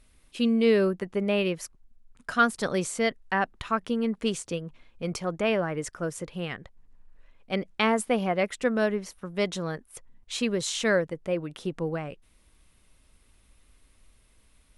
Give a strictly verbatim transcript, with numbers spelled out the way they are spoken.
She knew that the natives constantly sit up talking and feasting until daylight is close at hand. And as they had extra motives for vigilance, she was sure that they would keep away.